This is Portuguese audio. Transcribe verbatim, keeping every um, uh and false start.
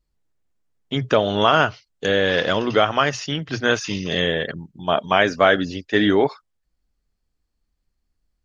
Então, lá é, é um lugar mais simples, né? Assim, é, ma- mais vibes de interior.